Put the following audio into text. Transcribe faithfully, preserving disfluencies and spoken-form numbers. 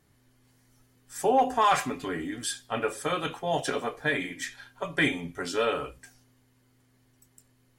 Four parchment leaves and a further quarter of a page have been preserved.